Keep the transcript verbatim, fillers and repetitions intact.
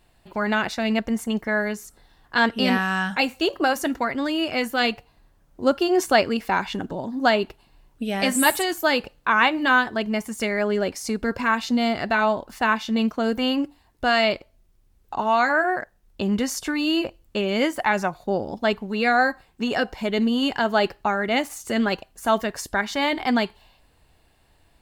We're not showing up in sneakers. Um, and yeah. I think most importantly is like looking slightly fashionable. Like, yes. as much as like I'm not like necessarily like super passionate about fashion and clothing, but our industry is as a whole. Like, we are the epitome of like artists and like self-expression, and like